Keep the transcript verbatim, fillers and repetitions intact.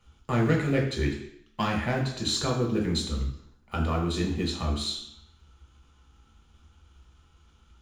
I recollected I had discovered Livingstone, and I was in his house.